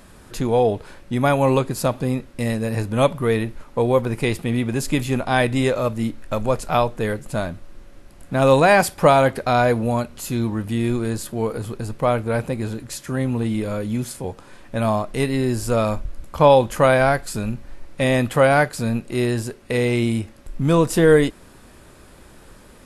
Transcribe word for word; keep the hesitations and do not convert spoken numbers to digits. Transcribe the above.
too old. You might want to look at something and that has been upgraded or whatever the case may be, but this gives you an idea of the of what's out there at the time. Now the last product I want to review is for is, is a product that I think is extremely uh, useful, and uh, it is uh, called Trioxin, and Trioxin is a military